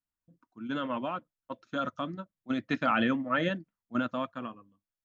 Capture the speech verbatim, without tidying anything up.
كلنا مع بعض نحط فيها ارقامنا ونتفق على يوم معين ونتوكل على الله.